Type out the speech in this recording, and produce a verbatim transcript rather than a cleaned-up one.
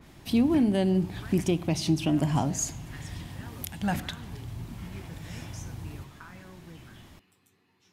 Few, and then we'll take questions from the House. I'd love to.